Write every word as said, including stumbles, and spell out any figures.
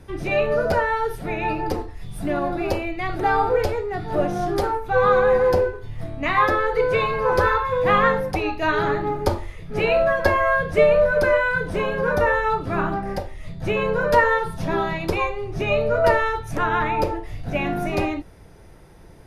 Jingle bells ring, snowing and blowing a bushel of fun. Now the jingle hop has begun. Jingle bell, jingle bell, jingle bell rock. Jingle bells chime in jingle bell time. Dancing